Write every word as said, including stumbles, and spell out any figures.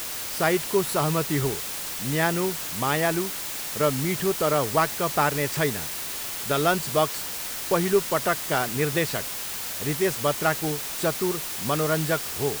साइटको सहमति हो, न्यानो, मायालु र मिठो तर वाक्क पार्ने छैन। द लन्च बक्स पहिलो पटकका निर्देशक रितेश बत्राको चतुर मनोरञ्जक हो।